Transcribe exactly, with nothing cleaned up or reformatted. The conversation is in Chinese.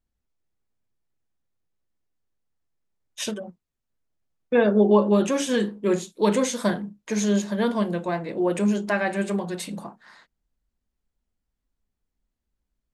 是的。对，我我我就是有，我就是很就是很认同你的观点，我就是大概就是这么个情况。